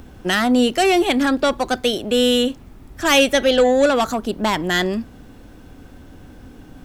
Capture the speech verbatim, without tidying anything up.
นานีก็ยังเห็นทำตัวปกติดีใครจะไปรู้ล่ะว่าเขาคิดแบบนั้น